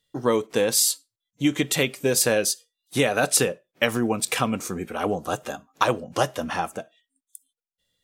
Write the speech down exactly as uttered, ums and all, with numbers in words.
wrote this, you could take this as, yeah, that's it. Everyone's coming for me, but I won't let them. I won't let them have that.